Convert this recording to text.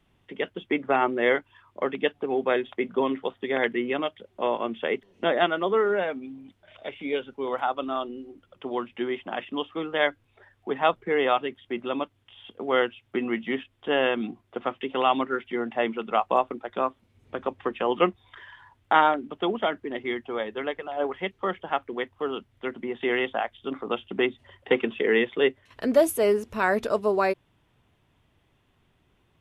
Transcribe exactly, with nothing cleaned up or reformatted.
to get the speed van there, or to get the mobile speed guns with the Gardaí unit uh, on site. Now, and another um, issue is that we were having on towards Dewey's National School there, we have periodic speed limits where it's been reduced um, to fifty kilometres during times of drop-off and pick-off, pick-up for children. Um, but those aren't being adhered to either. Like, and I would hate for us to have to wait for there to be a serious accident for this to be taken seriously. And this is part of a wide